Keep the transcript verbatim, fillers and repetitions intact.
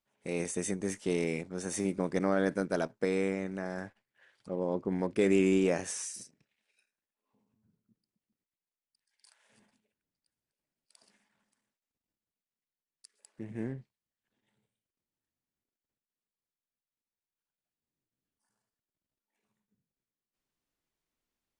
Este, sientes que, pues así, como que no vale tanta la pena, o como que dirías. Ujú.